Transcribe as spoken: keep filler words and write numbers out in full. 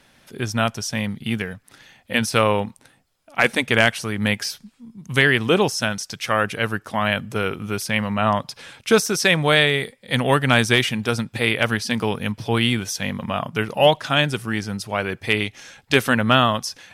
is not the same either. And so I think it actually makes very little sense to charge every client the, the same amount. Just the same way an organization doesn't pay every single employee the same amount. There's all kinds of reasons why they pay different amounts.